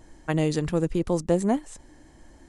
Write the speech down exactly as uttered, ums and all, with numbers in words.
my nose into other people's business.